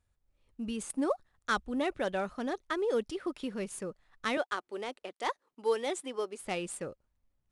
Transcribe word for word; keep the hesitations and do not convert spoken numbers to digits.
বিষ্ণু, আপোনাৰ প্ৰদৰ্শনত আমি অতি সুখী হৈছোঁ আৰু আপোনাক এটা বোনাছ দিব বিচাৰিছোঁ।